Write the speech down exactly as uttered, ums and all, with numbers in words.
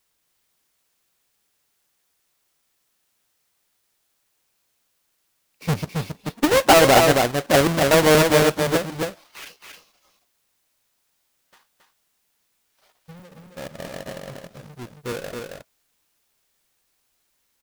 Tahu banget banget tapi kalau boleh boleh boleh juga. Gitu.